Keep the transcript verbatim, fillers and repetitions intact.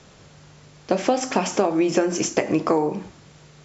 The first cluster of reasons is technical.